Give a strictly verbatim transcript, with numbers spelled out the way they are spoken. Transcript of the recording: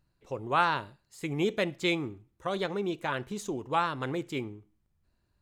ผลว่าสิ่งนี้เป็นจริงเพราะยังไม่มีการพิสูจน์ว่ามันไม่จริง